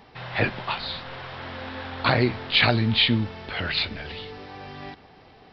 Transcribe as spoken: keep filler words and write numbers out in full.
Help us. I challenge you personally.